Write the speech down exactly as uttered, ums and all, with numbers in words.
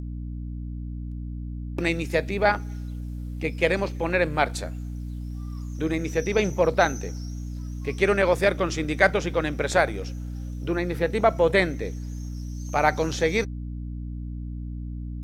Una iniciativa que queremos poner en marcha, de una iniciativa importante, que quiero negociar con sindicatos y con empresarios, de una iniciativa potente para conseguir